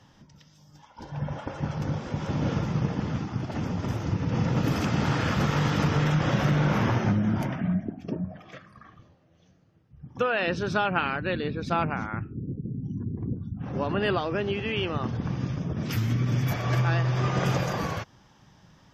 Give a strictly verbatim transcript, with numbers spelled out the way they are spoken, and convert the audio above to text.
对，是沙场，这里是沙场，我们的老根据地嘛。哎。